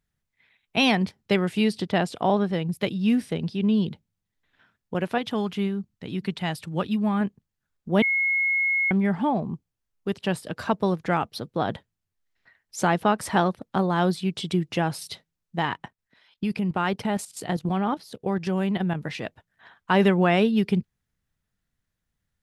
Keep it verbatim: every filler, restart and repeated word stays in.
And they refuse to test all the things that you think you need. What if I told you that you could test what you want when from your home with just a couple of drops of blood? Cyfox Health allows you to do just that. You can buy tests as one-offs or join a membership. Either way, you can